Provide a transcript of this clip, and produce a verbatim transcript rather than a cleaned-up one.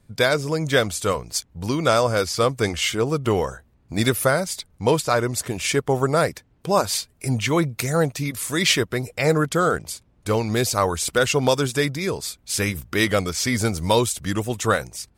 Dazzling gemstones. Blue Nile has something she'll adore. Need it fast? Most items can ship overnight. Plus, enjoy guaranteed free shipping and returns. Don't miss our special Mother's Day deals. Save big on the season's most beautiful trends.